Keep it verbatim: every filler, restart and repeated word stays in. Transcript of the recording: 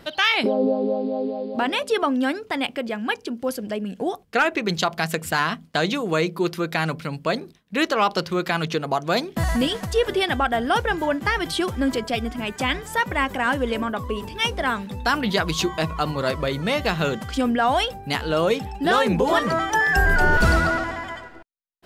តែបើអ្នកជាបងញញតើអ្នកគិតយ៉ាងម៉េចចំពោះសម្ដីមីងអ៊ូក្រោយពីបញ្ចប់ការសិក្សាតើយុវវ័យគួរធ្វើការនៅភ្នំពេញឬត្រឡប់ទៅធ្វើការនៅជនបទវិញនេះជាប្រធានបទដែលលយ៩តាមវិទ្យុនឹងជជែកនៅថ្ងៃច័ន្ទសប្តាហ៍ក្រោយវេលាម៉ោងដប់ពីរថ្ងៃត្រង់តាមរយៈវិទ្យុ เอฟ เอ็ม một không ba មេហ្គាហឺតខ្ញុំលយអ្នកលយលយ៩